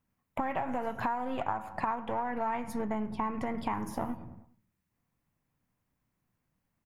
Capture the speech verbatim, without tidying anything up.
Part of the locality of Cawdor lies within Camden Council.